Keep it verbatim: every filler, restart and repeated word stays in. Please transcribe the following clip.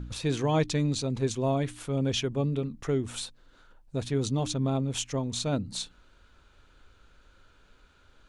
His writings and his life furnish abundant proofs that he was not a man of strong sense.